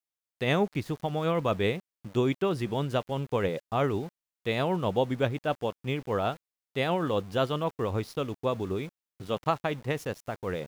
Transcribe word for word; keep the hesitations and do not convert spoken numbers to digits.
তেওঁ কিছু সময়ৰ বাবে দ্বৈত জীৱন যাপন কৰে আৰু তেওঁৰ নৱবিবাহিতা পত্নীৰ পৰা তেওঁৰ লজ্জাজনক ৰহস্য লুকুৱাবলৈ যথাসাধ্যে চেষ্টা কৰে।